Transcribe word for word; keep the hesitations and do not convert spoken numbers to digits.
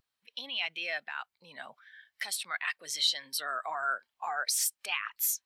any idea about, you know, customer acquisitions or, or, or stats.